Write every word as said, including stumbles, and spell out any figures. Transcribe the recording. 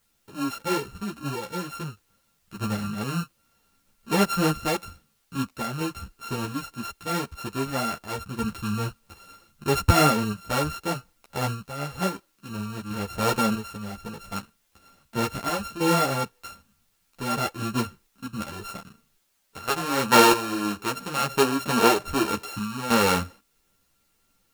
udtalt helt ud af Asien. Det kan være en anden. Jeg tager fat i et gammelt journalistisk greb til det her afsnit om Kina. Jeg spørger en forsker, om der er hold i nogle af de her fordomme, som jeg har fundet frem. Jeg kan afsløre, at det er der ikke i dem alle sammen. Der har været ganske meget forud som år på at sige,